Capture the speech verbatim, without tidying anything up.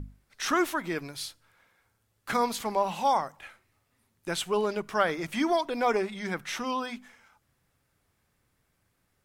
True forgiveness comes from a heart that's willing to pray. If you want to know that you have truly